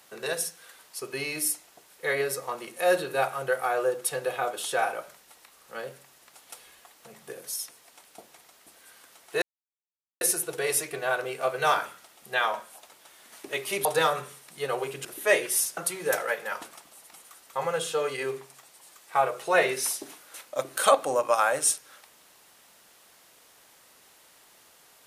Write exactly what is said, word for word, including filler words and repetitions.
than this. So these areas on the edge of that under eyelid tend to have a shadow, right? Like this. This, this is the basic anatomy of an eye. Now, it keeps all down, you know, we could do the face. I'll do that right now. I'm going to show you how to place a couple of eyes